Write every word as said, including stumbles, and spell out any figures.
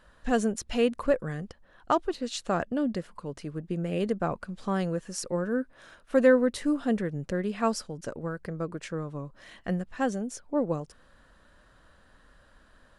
Peasants paid quit rent. Alpátych thought no difficulty would be made about complying with this order, for there were two hundred thirty households at work in Bogucharovo, and the peasants were well.